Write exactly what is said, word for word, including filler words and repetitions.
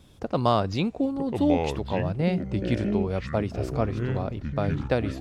ただまあ人工の臓器とかはね、できるとやっぱり助かる人がいっぱいいたり